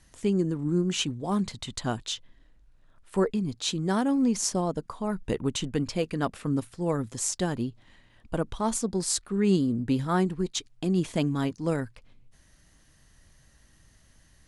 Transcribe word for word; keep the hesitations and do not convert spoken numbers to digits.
thing in the room she wanted to touch, for in it she not only saw the carpet which had been taken up from the floor of the study, but a possible screen behind which anything might lurk.